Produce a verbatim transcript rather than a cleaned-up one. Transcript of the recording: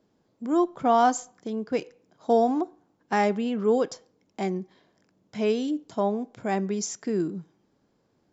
Blue Cross Thong Kheng Home Irving Road and Pei Tong Primary School